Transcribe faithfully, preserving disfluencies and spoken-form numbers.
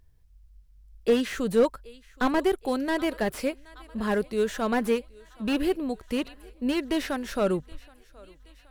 এই সুযোগ আমাদের কন্যাদের কাছে ভারতীয় সমাজে বিভেদ মুক্তির নির্দেশনস্বরূপ।